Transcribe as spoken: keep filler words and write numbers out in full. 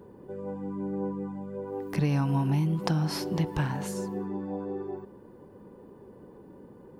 Creo momentos de paz.